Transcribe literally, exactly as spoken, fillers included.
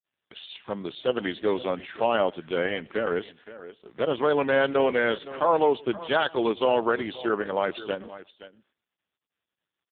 from the seventies goes on trial today in Paris. The Venezuelan man known as Carlos the Jackal is already serving a life sentence.